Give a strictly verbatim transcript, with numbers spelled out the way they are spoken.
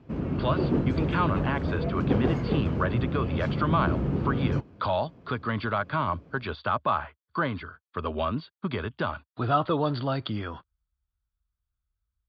Plus, you can count on access to a committed team ready to go the extra mile for you. Call, click Grainger dot com, or just stop by. Grainger, for the ones who get it done. Without the ones like you,